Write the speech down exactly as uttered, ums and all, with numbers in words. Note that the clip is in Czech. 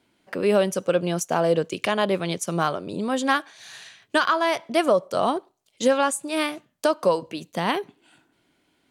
Takovýho něco podobného stále do té Kanady, o něco málo míň možná. No ale jde o to, že vlastně to koupíte